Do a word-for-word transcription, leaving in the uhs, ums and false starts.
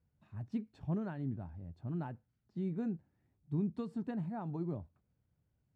아직 저는 아닙니다. 예, 저는 아직은 눈 떴을 때는 해가 안 보이고요.